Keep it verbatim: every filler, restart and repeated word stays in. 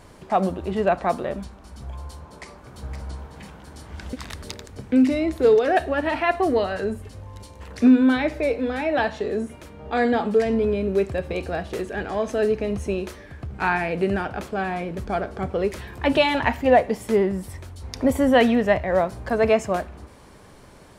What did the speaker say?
probably it's just a problem. Okay, so what what happened was my fake my lashes are not blending in with the fake lashes, and also as you can see, I did not apply the product properly. Again, I feel like this is this is a user error, because I guess what,